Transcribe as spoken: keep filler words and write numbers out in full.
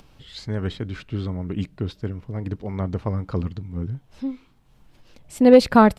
Sine beşe düştüğü zaman böyle ilk gösterim falan gidip onlarda falan kalırdım böyle. Sine beş kart